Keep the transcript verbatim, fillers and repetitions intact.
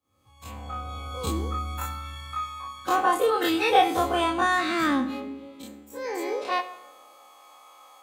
Kau pasti membelinya dari toko yang mahal.